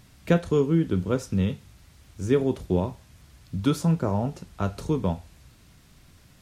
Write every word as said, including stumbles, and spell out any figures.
quatre rue de Bresnay, zéro trois, deux cent quarante à Treban